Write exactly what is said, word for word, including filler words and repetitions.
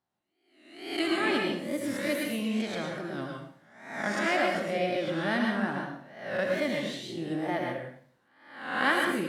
Good morning, this is Christine Giacomo. Our title today is Run Well, but Finish Even Better. Last week